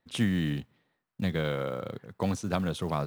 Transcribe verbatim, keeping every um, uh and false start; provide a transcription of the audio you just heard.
据那个公司他们的说法